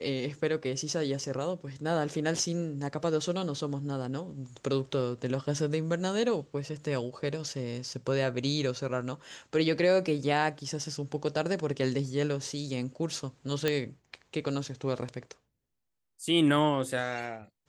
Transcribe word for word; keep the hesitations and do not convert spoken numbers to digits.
Eh, espero que sí se haya cerrado. Pues nada, al final sin la capa de ozono no somos nada, ¿no? Producto de los gases de invernadero, pues este agujero se, se puede abrir o cerrar, ¿no? Pero yo creo que ya quizás es un poco tarde porque el deshielo sigue en curso. No sé qué conoces tú al respecto. Sí, no, o sea.